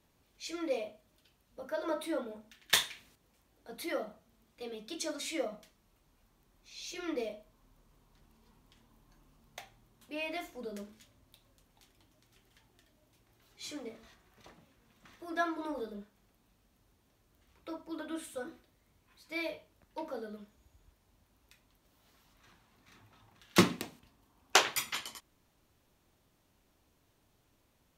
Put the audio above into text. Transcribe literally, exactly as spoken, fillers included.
Şimdi bakalım atıyor mu? Atıyor. Demek ki çalışıyor. Şimdi bir hedef vuralım. Şimdi buradan bunu vuralım. Top burada dursun. İşte ok alalım.